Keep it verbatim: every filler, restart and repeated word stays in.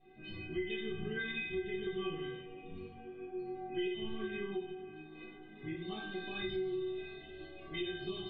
We give you praise, we give you glory. We honor you, we magnify you, we exalt